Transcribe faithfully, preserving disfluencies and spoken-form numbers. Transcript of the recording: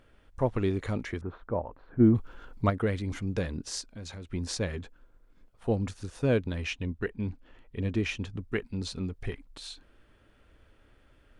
properly the country of the Scots, who, migrating from thence, as has been said, formed the third nation in Britain, in addition to the Britons and the Picts.